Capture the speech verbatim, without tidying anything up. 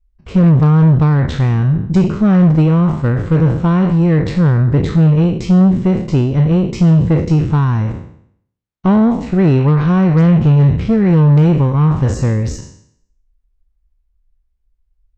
Kim von Bartram declined the offer for the five-year term between eighteen fifty and eighteen fifty-five. All three were high-ranking imperial naval officers.